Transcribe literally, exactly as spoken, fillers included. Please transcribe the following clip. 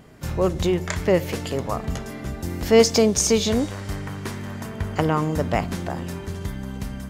will do perfectly well. First incision along the backbone.